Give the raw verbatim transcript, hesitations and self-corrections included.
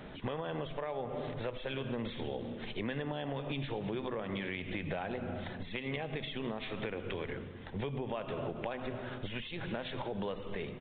Ми маємо справу з абсолютним злом, і ми не маємо іншого вибору, аніж йти далі, звільняти всю нашу територію, вибивати окупантів з усіх наших областей.